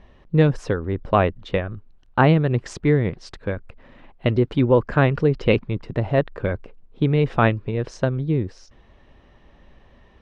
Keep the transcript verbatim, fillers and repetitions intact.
"No, sir," replied Jim. "I am an experienced cook, and if you will kindly take me to the head cook, he may find me of some use."